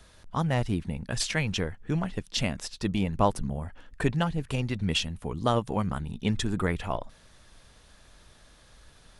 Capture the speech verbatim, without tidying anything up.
On that evening, a stranger, who might have chanced to be in Baltimore, could not have gained admission for love or money into the great hall.